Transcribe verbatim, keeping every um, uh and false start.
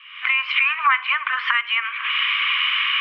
Треть фильм «Один плюс один».